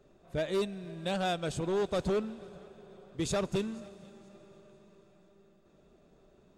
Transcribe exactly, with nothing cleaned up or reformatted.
فإنها مشروطة بشرط